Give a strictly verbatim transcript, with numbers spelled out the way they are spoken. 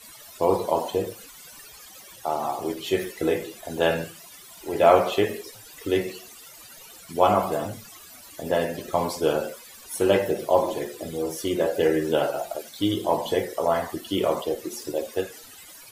both objects uh, with shift click, and then without shift click one of them, and then it becomes the selected object, and you'll see that there is a, a key object, align to key object is selected,